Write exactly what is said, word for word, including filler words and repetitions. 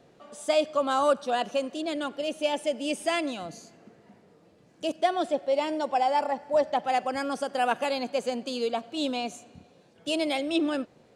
seis coma ocho. Argentina no crece hace diez años. ¿Qué estamos esperando para dar respuestas, para ponernos a trabajar en este sentido? Y las pymes tienen el mismo